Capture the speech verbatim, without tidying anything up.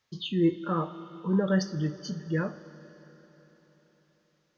Situé à au nord-est de Tibga.